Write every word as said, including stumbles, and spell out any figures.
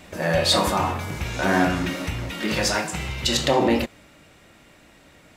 uh, so far, um, because I just don't make